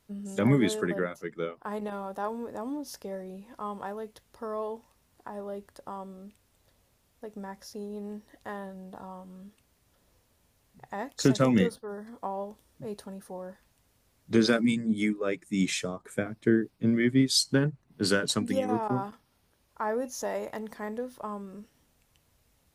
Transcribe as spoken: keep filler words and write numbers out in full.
Mm-hmm. That movie is really pretty liked. graphic though. I know that one. That one was scary. Um, I liked Pearl. I liked um, like Maxine and um, X. So I tell think me, those were all A twenty-four. Does that mean you like the shock factor in movies then? Is that something you look for? Yeah, I would say, and kind of um